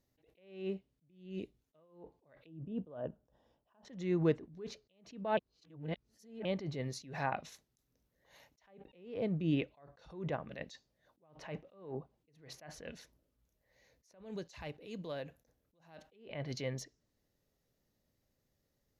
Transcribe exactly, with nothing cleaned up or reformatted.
A, B, O, or A B blood has to do with which antibody antigens you have. Type A and B are codominant, while type O is recessive. Someone with type A blood will have A antigens